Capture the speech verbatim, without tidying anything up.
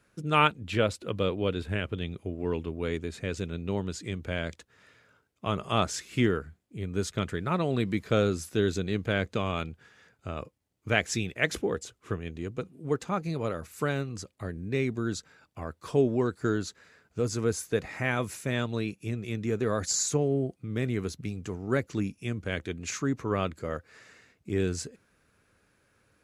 It's not just about what is happening a world away. This has an enormous impact on us here in this country, not only because there's an impact on uh, vaccine exports from India, but we're talking about our friends, our neighbors, our co-workers, those of us that have family in India. There are so many of us being directly impacted, and Sri Paradkar is